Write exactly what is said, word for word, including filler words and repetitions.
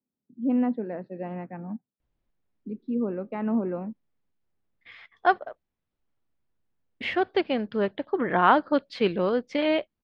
ঘেন্না চলে আসে, জানি না কেন, যে কি হলো, কেন হলো। আব- সত্যি কিন্তু একটা খুব রাগ হচ্ছিল যে